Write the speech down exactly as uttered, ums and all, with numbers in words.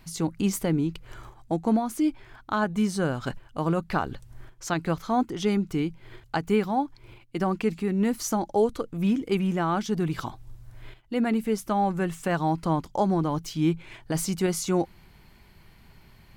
islamique ont commencé à dix heures, heure locale, cinq heures trente G M T, à Téhéran et dans quelques neuf cents autres villes et villages de l'Iran. Les manifestants veulent faire entendre au monde entier la situation